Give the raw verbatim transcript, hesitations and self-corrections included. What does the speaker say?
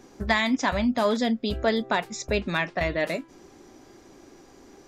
than seven thousand people participate ಮಾಡ್ತಾ ಇದ್ದಾರೆ.